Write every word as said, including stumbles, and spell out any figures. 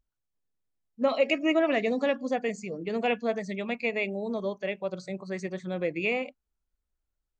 No, es que te digo la verdad, yo nunca le puse atención, yo nunca le puse atención, yo me quedé en uno, dos, tres, cuatro, cinco, seis, siete, ocho, nueve, diez,